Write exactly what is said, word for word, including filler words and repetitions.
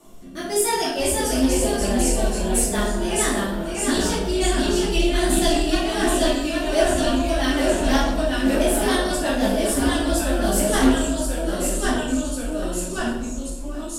A pesar de que esos ingresos bastante grandes, si Shakira no salía con la salida, pero salía con la verdad, con la verdad, es algo verdadero, es algo verdadero.